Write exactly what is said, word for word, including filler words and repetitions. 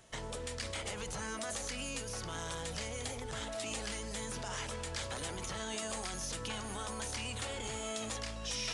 Every time I see you smiling, feeling inspired. Now let me tell you once again what my secret is. Shh,